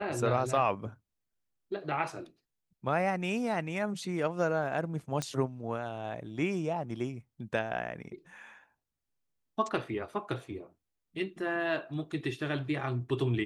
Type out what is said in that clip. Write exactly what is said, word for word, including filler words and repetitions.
لا ده بصراحة لا. صعب. لا ده عسل. ما يعني ايه، يعني ايه امشي افضل ارمي في مشروم؟ وليه يعني؟ ليه انت يعني؟ فكر فيها، فكر فيها. انت ممكن تشتغل بيه على البوتوم